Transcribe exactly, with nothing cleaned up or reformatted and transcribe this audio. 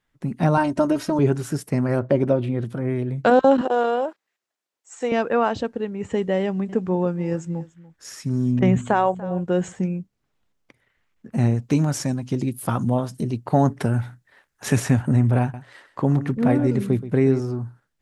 Tem- É lá, então deve ser um erro do sistema. Ela pega e dá o dinheiro pra ele. Aham. Sim, eu eu acho a premissa, a ideia muito boa mesmo. Sim. Pensar o mundo assim. É, tem uma cena que ele famoso, ele conta, não sei se você vai lembrar, como que o pai dele foi Hum. preso.